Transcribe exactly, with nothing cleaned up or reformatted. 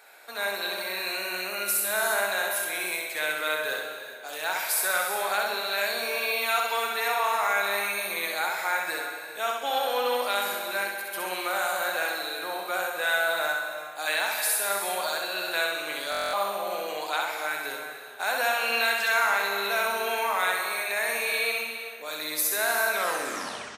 الإنسان في كبد أيحسب أن لن يقدر عليه أحد يقول أهلكت مالا لبدا أيحسب أن لم يره أحد ألم نجعل له عينين ولسانا